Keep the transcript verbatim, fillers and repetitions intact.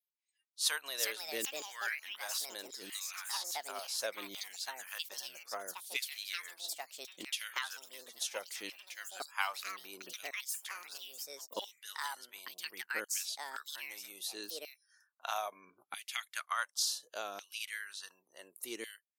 Certainly there's Certainly been there's more investment, investment in the last seven, uh, seven years than there had been in the prior fifty years in terms of new construction, in terms of housing being developed, in terms of old buildings being repurposed for new uses. Um, I talked to arts uh, leaders and, and theater